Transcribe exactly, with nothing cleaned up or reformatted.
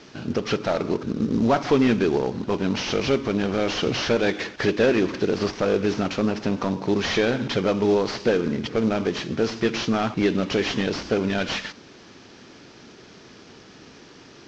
do przetargu. Łatwo nie było, powiem szczerze, ponieważ szereg kryteriów, które zostały wyznaczone w tym konkursie, trzeba było spełnić. Powinna być bezpieczna i jednocześnie spełniać